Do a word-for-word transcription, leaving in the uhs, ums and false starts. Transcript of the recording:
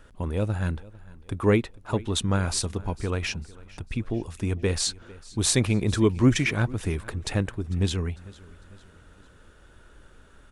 On the other hand, the great, helpless mass of the population, the people of the abyss, was sinking into a brutish apathy of content with misery.